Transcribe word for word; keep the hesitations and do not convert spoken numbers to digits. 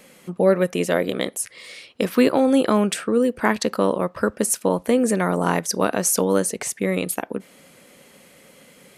on board with these arguments. If we only own truly practical or purposeful things in our lives, what a soulless experience that would be.